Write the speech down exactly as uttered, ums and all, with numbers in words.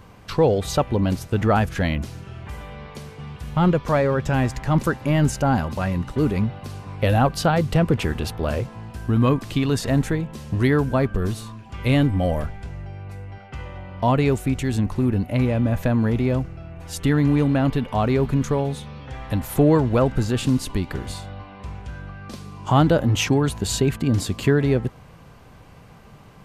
Control supplements the drivetrain. Honda prioritized comfort and style by including an outside temperature display, remote keyless entry, rear wipers, and more. Audio features include an A M F M radio, steering wheel mounted audio controls, and four well-positioned speakers. Honda ensures the safety and security of its